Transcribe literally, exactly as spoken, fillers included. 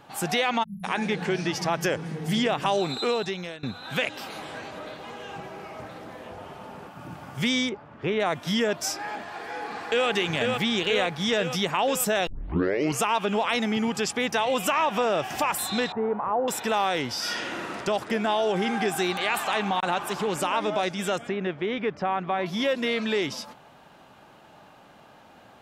Der Mann angekündigt hatte, wir hauen Uerdingen weg. Wie reagiert Uerdingen? Wie reagieren die Hausherren? Osave nur eine Minute später. Osave fast mit dem Ausgleich. Doch genau hingesehen. Erst einmal hat sich Osave bei dieser Szene wehgetan, weil hier nämlich